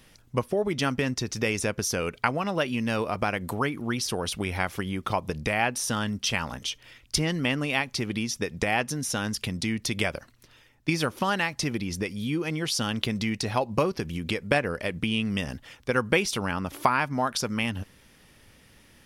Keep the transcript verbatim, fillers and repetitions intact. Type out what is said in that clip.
Before we jump into today's episode, I want to let you know about a great resource we have for you called the Dad-Son Challenge, ten manly activities that dads and sons can do together. These are fun activities that you and your son can do to help both of you get better at being men that are based around the five marks of manhood.